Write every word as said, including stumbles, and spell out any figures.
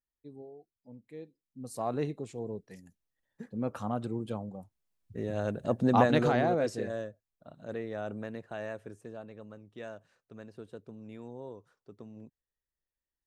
कि वो उनके मसाले ही कुछ और होते हैं। तो मैं खाना जरूर चाहूंगा। यार अपने आपने बेंगलोर खाया में है पता वैसे? क्या है। अरे यार मैंने खाया है, फिर से जाने का मन किया, तो मैंने सोचा तुम न्यू हो तो तुम